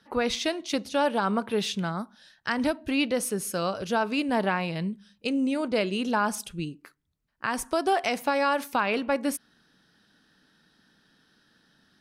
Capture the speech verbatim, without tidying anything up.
Question Chitra Ramakrishna and her predecessor Ravi Narayan in New Delhi last week. As per the F I R filed by the